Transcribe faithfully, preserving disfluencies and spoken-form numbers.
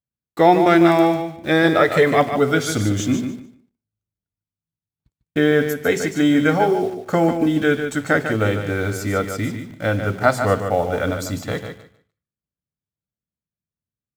gone by now, and I came up with this solution. It's basically the whole code needed to calculate the C R C and the password for the N F C tag.